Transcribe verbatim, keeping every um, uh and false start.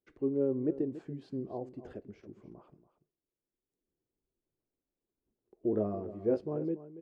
Sprünge mit den Füßen auf die Treppenstufe machen. Oder wie wäre es mal mit